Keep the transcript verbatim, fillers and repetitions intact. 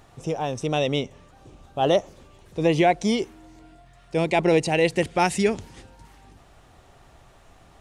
encima de mí, ¿vale? Entonces yo aquí tengo que aprovechar este espacio